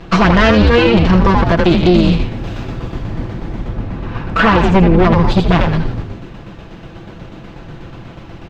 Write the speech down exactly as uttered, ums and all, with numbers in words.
ก่อนหน้านี้ก็เห็นทำตัวปกติดีใครจะรู้ว่าเขาคิดแบบนั้น